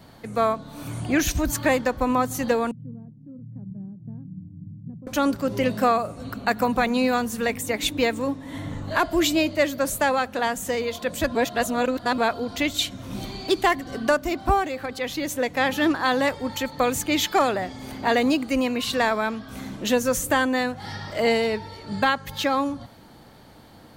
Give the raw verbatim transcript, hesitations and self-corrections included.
Bo już w Puckaj do pomocy dołączyła córka Beata. Na początku tylko akompaniując w lekcjach śpiewu, a później też dostała klasę, jeszcze przed Boślasmaru miała uczyć. I tak do tej pory, chociaż jest lekarzem, ale uczy w polskiej szkole. Ale nigdy nie myślałam, że zostanę y, babcią